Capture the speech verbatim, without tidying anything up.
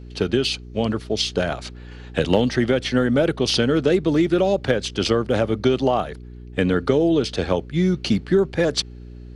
to this wonderful staff. At Lone Tree Veterinary Medical Center, they believe that all pets deserve to have a good life, and their goal is to help you keep your pets